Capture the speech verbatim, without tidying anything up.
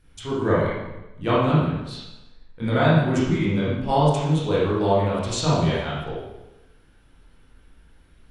were growing, young onions, and the man who was weeding them paused from his labor long enough to sell me a handful.